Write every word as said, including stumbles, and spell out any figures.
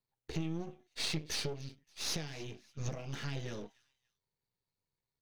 Pyw, sipsiwn, llai, fronhaul.